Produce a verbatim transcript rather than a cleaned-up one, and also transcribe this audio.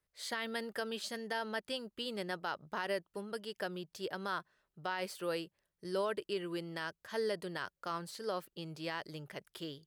Simon ꯀꯃꯤꯁꯟꯗ ꯃꯇꯦꯡ ꯄꯤꯅꯅꯕ ꯚꯥꯔꯠ ꯄꯨꯝꯕꯒꯤ committee ꯑꯃ ꯚꯥꯏꯁꯔꯣꯏ ꯂꯣꯔꯗ ꯏꯔꯋꯤꯟꯅ ꯈꯜꯂꯗꯨꯅ ꯀꯥꯎꯟꯁꯤꯜ ꯑꯣꯐ ꯏꯟꯗꯤꯌꯥ ꯂꯤꯡꯈꯠꯈꯤ꯫